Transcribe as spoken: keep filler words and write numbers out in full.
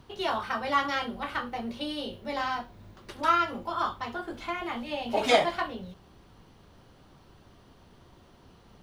ไม่เกี่ยวค่ะเวลางานหนูก็ทำเต็มที่เวลาว่างหนูก็ออกไปก็คือแค่นั้นเองแค่ก็ทำอย่างนี้